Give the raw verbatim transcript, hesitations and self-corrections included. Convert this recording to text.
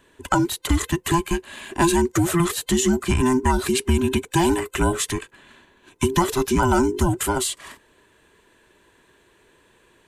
Ambt terug te trekken en zijn toevlucht te zoeken in een Belgisch Benedictijnerklooster. Ik dacht dat hij al lang dood was.